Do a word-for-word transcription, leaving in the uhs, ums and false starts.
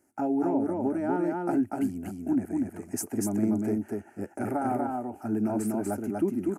Aurora boreale alpina, un evento estremamente eh, raro alle nostre latitudini,